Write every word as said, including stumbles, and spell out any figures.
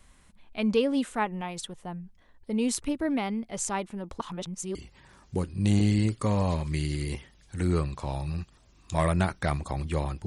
and daily fraternized with them. The newspaper men, aside from the บทนี้ก็มีเรื่องของมรณกรรมของยอห์น